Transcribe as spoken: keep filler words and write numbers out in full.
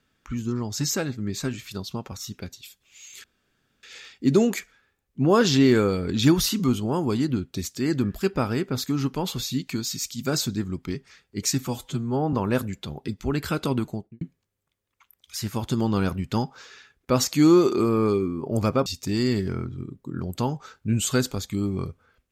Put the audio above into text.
plus de gens. C'est ça le message du financement participatif. Et donc, moi, j'ai, euh, j'ai aussi besoin, vous voyez, de tester, de me préparer, parce que je pense aussi que c'est ce qui va se développer, et que c'est fortement dans l'air du temps. Et pour les créateurs de contenu, c'est fortement dans l'air du temps, parce que euh, on va pas hésiter euh, longtemps, ne serait-ce parce que euh,